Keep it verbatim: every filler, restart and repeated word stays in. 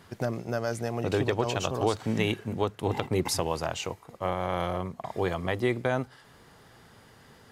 nem nevezném mondjuk. De ugye bocsánat, volt né, volt, voltak népszavazások ö, olyan megyékben,